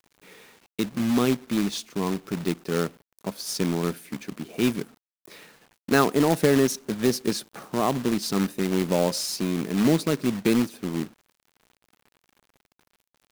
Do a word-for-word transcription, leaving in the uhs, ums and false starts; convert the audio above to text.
it might be a strong predictor of similar future behavior. Now, in all fairness, this is probably something we've all seen and most likely been through